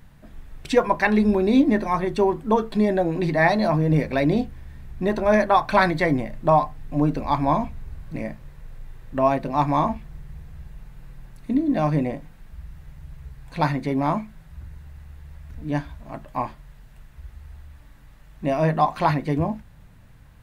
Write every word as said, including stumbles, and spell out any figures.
chiếc một căn linh mùi ní nên tao hay cho đôi kia đừng đi đá nữa hiện hiện lại ní nên tao ấy đọ khai này chạy nè đọ mùi từng óc máu nè đòi từng óc máu thế ní nào hiện nè khai này chạy máu nha nè ơi đọ khai này chạy máu